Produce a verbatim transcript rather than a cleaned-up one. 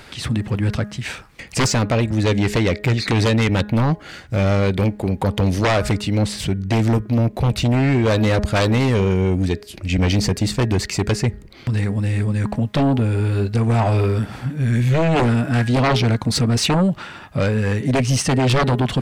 qui sont des produits attractifs. Ça, c'est un pari que vous aviez fait il y a quelques années maintenant. Euh, donc, on, quand on voit effectivement ce développement continu année après année, euh, vous êtes, j'imagine, satisfait de ce qui s'est passé. On est, on est, on est content de, d'avoir euh, vu un, un virage de la consommation. Euh, il existait déjà dans d'autres